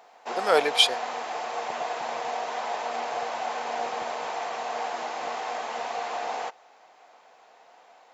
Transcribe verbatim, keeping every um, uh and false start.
Değil mi öyle bir şey?